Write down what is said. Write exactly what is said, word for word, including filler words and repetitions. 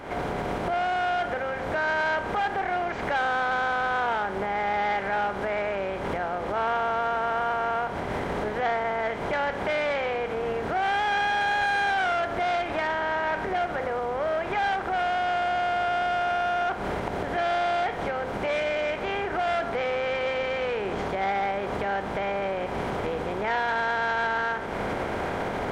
Подружка, подружка, не роби цього, вже чотири годи як люблю його, вже чотири годи, ще чотири дня.